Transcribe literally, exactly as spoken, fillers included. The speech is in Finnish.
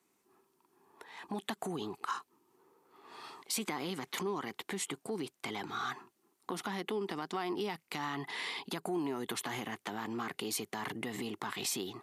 Mutta kuinka? Sitä eivät nuoret pysty kuvittelemaan, koska he tuntevat vain iäkkään ja kunnioitusta herättävän markiisitar de Villeparisin.